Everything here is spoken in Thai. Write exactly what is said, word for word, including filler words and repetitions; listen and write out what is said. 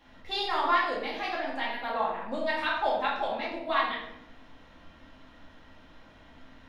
พี่น้องบ้านอื่นแม่งให้กำลังใจกันตลอดอ่ะมึงอะทับผมทับผมแม่งทุกวันอ่ะ